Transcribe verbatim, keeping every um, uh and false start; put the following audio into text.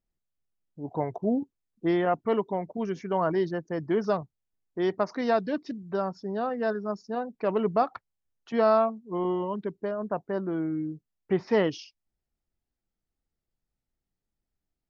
au concours. Et après le concours, je suis donc allé, j'ai fait deux ans. Et parce qu'il y a deux types d'enseignants. Il y a les enseignants qui avaient le bac. Tu as, euh, on te paie- on t'appelle euh, P C H.